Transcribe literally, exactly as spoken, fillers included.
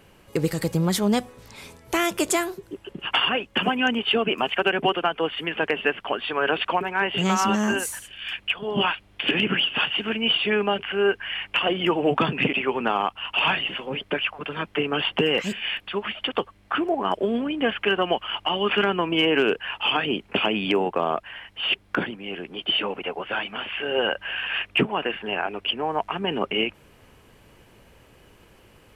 呼びかけてみましょうね。たけちゃん。はい、たまには日曜日、街角レポート担当清水武です。今週もよろしくお願いします。お願いします。今日はずいぶん久しぶりに週末太陽を拝んでいるような、はい、そういった気候となっていまして、はい、調布市ちょっと雲が多いんですけれども、青空の見える、はい、太陽がしっかり見える日曜日でございます。今日はですね、あの昨日の雨の影響